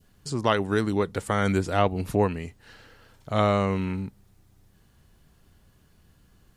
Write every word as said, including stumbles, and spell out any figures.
This is like really what defined this album for me. Um,